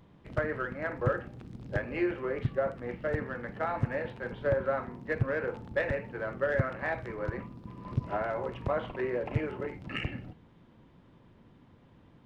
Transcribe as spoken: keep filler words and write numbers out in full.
Favoring Hamburg, and Newsweek's got me favoring the communist and says I'm getting rid of Bennett, and I'm very unhappy with him, uh, which must be a Newsweek